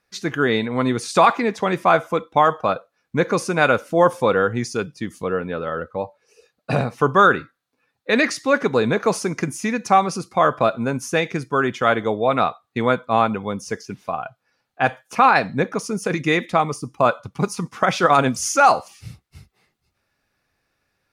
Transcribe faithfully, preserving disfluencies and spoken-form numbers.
the green, and when he was stalking a twenty-five foot par putt, Mickelson had a four footer. He said two footer in the other article for birdie. Inexplicably, Mickelson conceded Thomas's par putt and then sank his birdie try to go one up. He went on to win six and five. At the time, Mickelson said he gave Thomas the putt to put some pressure on himself.